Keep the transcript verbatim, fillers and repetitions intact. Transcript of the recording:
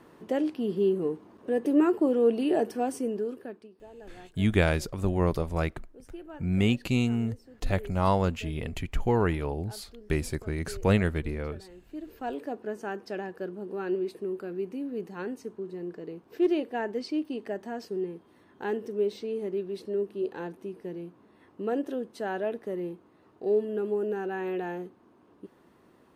तल की ही हो, प्रतिमा को रोली अथवा सिंदूर का टीका लगा। You guys of the world of like making technology and tutorials, basically explainer videos. फिर फल का प्रसाद चढ़ाकर भगवान विष्णु का विधि विधान से पूजन करें। फिर एकादशी की कथा सुने, अंत में श्री हरि विष्णु की आरती करें, मंत्र उच्चारण करें, ओम नमो नारायणाय